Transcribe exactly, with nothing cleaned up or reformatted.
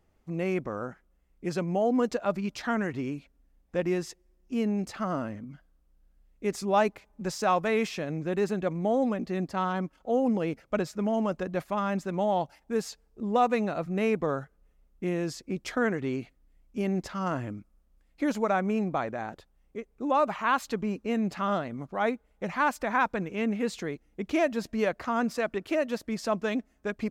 neighbor is a moment of eternity that is in time. It's like the salvation that isn't a moment in time only, but it's the moment that defines them all. This loving of neighbor is eternity in time. Here's what I mean by that. It, love has to be in time, right? It has to happen in history. It can't just be a concept. It can't just be something that people